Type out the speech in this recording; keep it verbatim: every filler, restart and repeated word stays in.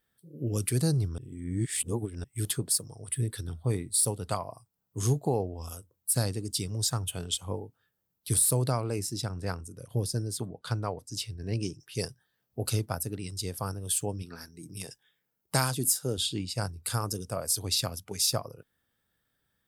我觉得你们与许多人的 YouTube 什么，我觉得可能会搜得到啊。如果我在这个节目上传的时候就搜到类似像这样子的，或甚至是我看到我之前的那个影片，我可以把这个连接放在那个说明栏里面，大家去测试一下，你看到这个到底是会笑还是不会笑的人。